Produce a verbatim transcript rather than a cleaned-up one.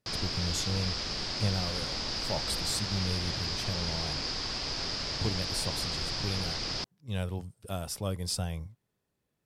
booking us in. N R L, Fox, the Sydney Media Group, Channel nine, putting out the sausages, putting up, you know, little uh, slogans saying,